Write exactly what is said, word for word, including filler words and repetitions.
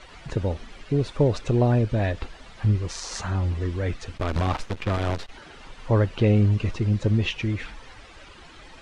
interval, he was forced to lie abed, and he was soundly rated by Master Giles for again getting into mischief.